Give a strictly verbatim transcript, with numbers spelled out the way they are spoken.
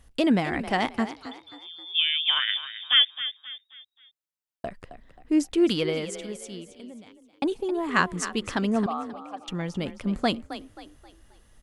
In America, as clerk, whose duty it is to receive anything that happens to be coming along when customers make complaints.